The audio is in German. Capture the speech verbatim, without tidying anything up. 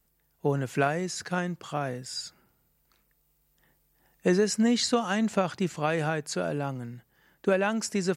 Ohne Fleiß kein Preis. Es ist nicht so einfach, die Freiheit zu erlangen. Du erlangst diese